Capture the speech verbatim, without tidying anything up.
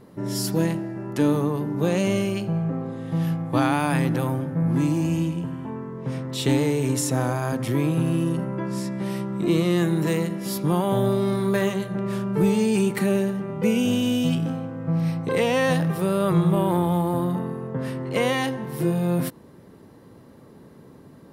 swept away. Why don't we chase our dreams? In this moment we could be evermore, ever.